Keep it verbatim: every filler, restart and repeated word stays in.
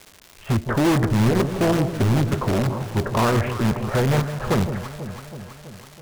She toured many points the musical with Irish entertainer Twink.